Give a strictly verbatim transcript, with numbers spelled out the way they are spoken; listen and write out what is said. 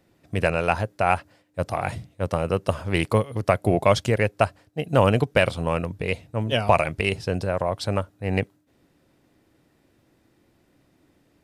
mitä ne lähettää jotain, jotain tota viikko- tai kuukausikirjettä, niin ne on niin kuin personoidumpia, ne on Joo. parempia sen seurauksena. Niin, niin.